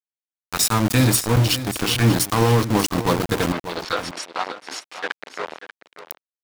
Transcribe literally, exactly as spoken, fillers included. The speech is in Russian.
На самом деле, сегодняшнее свершение стало возможным благодаря